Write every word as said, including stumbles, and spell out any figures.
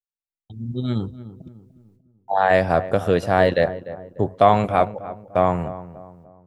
อืมใช่ครับก็คือใช่เลยถูกต้องครับถูกต้อง